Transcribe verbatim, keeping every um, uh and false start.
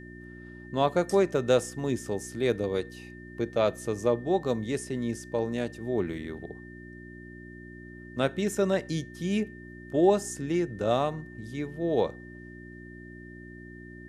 Ну а какой тогда смысл следовать, пытаться за Богом, если не исполнять волю Его? Написано идти по следам Его.